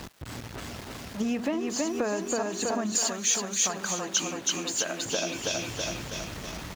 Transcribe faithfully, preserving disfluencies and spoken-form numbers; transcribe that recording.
The event spurred subsequent social psychology research.